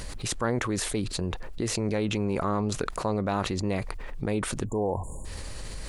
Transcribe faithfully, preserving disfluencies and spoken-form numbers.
He sprang to his feet and, disengaging the arms that clung about his neck, made for the door.